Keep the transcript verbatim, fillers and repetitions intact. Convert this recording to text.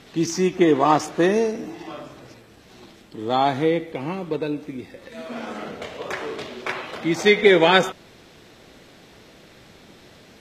किसी के वास्ते राहें कहां बदलती है, किसी के वास्ते